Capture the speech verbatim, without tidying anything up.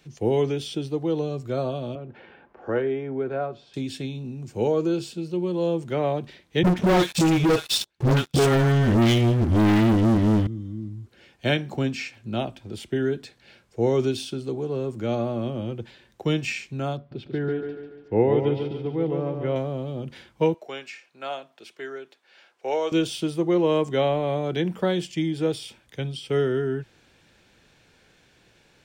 for this is the will of God. Pray without ceasing, for this is the will of God in Christ Jesus concerning you. And quench not the Spirit, for this is the will of God. Quench not the Spirit, for this is the will of God. Oh, quench not the Spirit, for this is the will of God in Christ Jesus concerned.